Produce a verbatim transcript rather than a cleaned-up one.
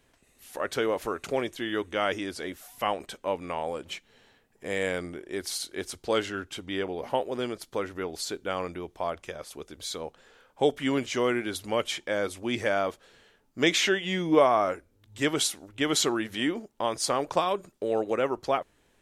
I tell you what, for a twenty-three-year-old guy, he is a fount of knowledge. And it's it's a pleasure to be able to hunt with him. It's a pleasure to be able to sit down and do a podcast with him. So hope you enjoyed it as much as we have. Make sure you uh, give us give us a review on SoundCloud or whatever platform